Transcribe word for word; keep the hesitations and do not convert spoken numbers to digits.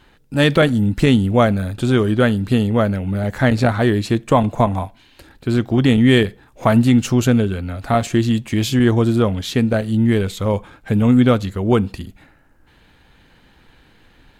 那一段影片以外呢，就是有一段影片以外呢，我们来看一下还有一些状况哈，就是古典乐环境出身的人呢，他学习爵士乐或是这种现代音乐的时候，很容易遇到几个问题。